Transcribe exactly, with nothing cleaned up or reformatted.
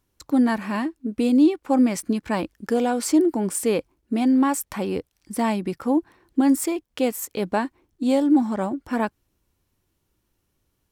स्कुनारहा बेनि फरमेस्टनिफ्राय गोलावसिन गंसे मेनमास्ट थायो, जाय बेखौ मोनसे केत्च एबा इयल महराव फाराग खालामो।